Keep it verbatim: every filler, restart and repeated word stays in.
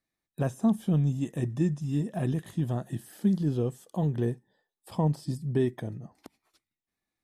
La symphonie est dédiée à l'écrivain et philosophe anglais Francis Bacon.